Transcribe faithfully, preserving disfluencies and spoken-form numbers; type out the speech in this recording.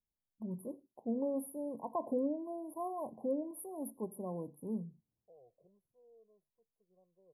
뭐지? 공을 쓴, 아까 공을 사, 공 쓰는 스포츠라고 했지. 어, 공 쓰는 스포츠긴 한데